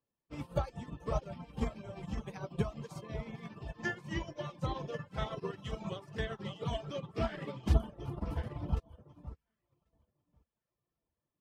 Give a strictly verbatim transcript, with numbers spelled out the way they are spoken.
Fight you, brother, you know you have done the same. If you want all the power, you must carry all the blame.